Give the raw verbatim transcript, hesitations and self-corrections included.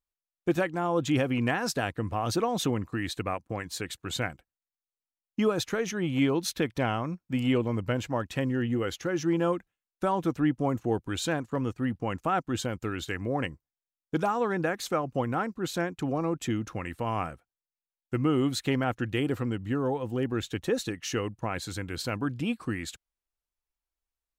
The technology-heavy NASDAQ Composite also increased about zero point six percent. U S. Treasury yields ticked down. The yield on the benchmark ten-year U S. Treasury note fell to three point four percent from the three point five percent Thursday morning. The dollar index fell zero point nine percent to one oh two twenty-five. The moves came after data from the Bureau of Labor Statistics showed prices in December decreased